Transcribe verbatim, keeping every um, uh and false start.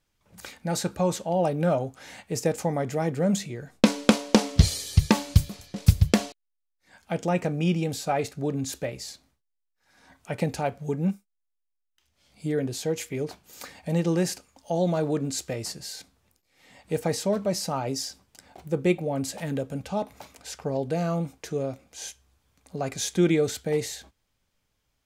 Now suppose all I know is that for my dry drums here, I'd like a medium-sized wooden space. I can type wooden here in the search field and it'll list all my wooden spaces. If I sort by size, the big ones end up on top, scroll down to a like a studio space,